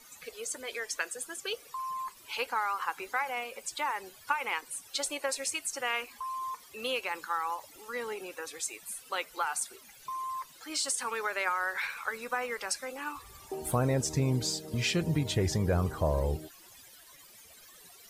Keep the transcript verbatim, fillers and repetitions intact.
Could you submit your expenses this week? Hey, Carl. Happy Friday. It's Jen. Finance. Just need those receipts today. Me again, Carl. Really need those receipts. Like last week. Please just tell me where they are. Are you by your desk right now? Finance teams, you shouldn't be chasing down Carl.